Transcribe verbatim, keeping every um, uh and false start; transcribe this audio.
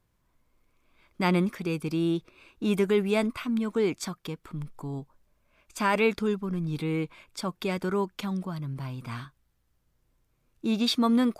나는 그대들이 이득을 위한 탐욕을 적게 품고 자아를 돌보는 일을 적게 하도록 경고하는 바이다. 이기심 없는